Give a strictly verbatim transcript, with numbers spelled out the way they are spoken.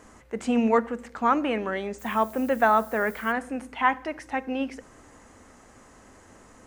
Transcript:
The team worked with the Colombian Marines to help them develop their reconnaissance tactics, techniques,